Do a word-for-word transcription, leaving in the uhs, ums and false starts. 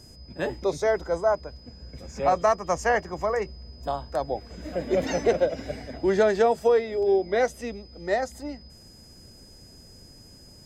É? Tô certo com as datas? Tá certo. A data tá certa que eu falei? Tá. Tá bom. O Janjão foi o mestre... Mestre...